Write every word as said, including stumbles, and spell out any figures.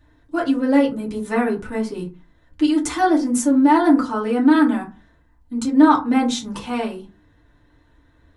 What you relate may be very pretty, but you tell it in so melancholy a manner, and do not mention Kay."